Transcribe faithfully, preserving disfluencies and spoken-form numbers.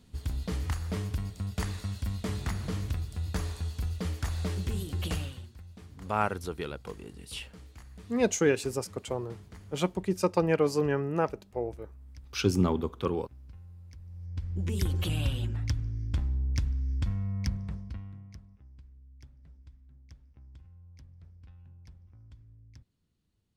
Bardzo wiele powiedzieć. Nie czuję się zaskoczony, że póki co to nie rozumiem nawet połowy. Przyznał doktor Watt. B-Game.